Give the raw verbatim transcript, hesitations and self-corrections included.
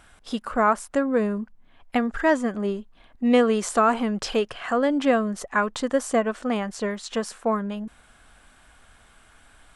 He crossed the room, and presently Milly saw him take Helen Jones out to the set of lancers just forming.